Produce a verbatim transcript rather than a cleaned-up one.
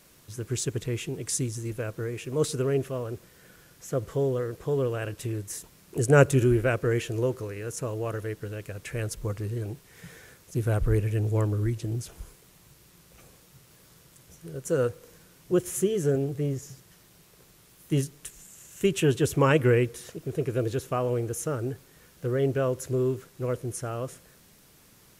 The precipitation exceeds the evaporation. Most of the rainfall in subpolar and polar latitudes is not due to evaporation locally. That's all water vapor that got transported in. It's evaporated in warmer regions. That's a, with season, these, these features just migrate. You can think of them as just following the sun. The rain belts move north and south.